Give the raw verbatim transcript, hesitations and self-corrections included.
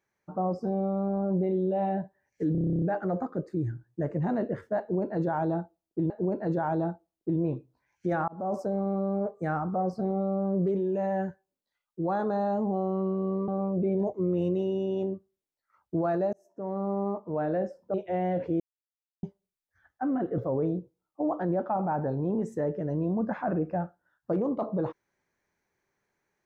اعتصم بالله. الباء نطقت فيها، لكن هنا الإخفاء وين أجى على وين أجى على الميم. يعتصم يعتصم بالله وما هم بمؤمنين ولستم ولستم بآخره. أما الإضافي هو أن يقع بعد الميم الساكنة ميم متحركة فينطق بالحرف